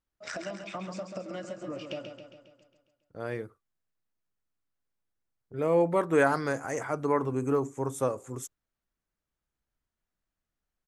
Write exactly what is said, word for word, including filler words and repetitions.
خلينا متحمس اكتر ان انا اسافر واشتغل. ايوه. لو برضو يا عم اي حد برضو بيجيله فرصة فرصة